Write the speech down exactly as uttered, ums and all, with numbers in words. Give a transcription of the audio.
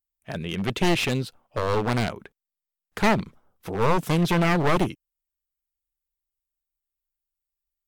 And the invitations all went out. Come, for all things are now ready.